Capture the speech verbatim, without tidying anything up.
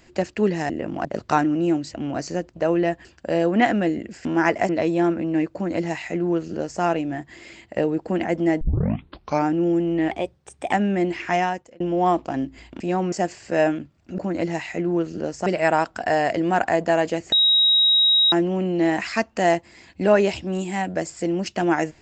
تفتوا لها المؤسسات القانونية ومؤسسات الدولة، ونأمل مع الأيام أنه يكون لها حلول صارمة ويكون عندنا قانون تأمن حياة المواطن. في يوم مسف يكون لها حلول. في العراق المرأة درجة قانون حتى لا يحميها بس المجتمع